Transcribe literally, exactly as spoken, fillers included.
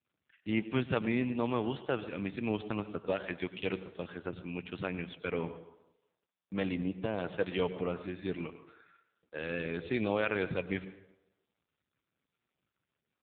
Y pues a mí no me gusta, a mí sí me gustan los tatuajes, yo quiero tatuajes hace muchos años, pero me limita a ser yo, por así decirlo. Eh, sí, no voy a regresar mi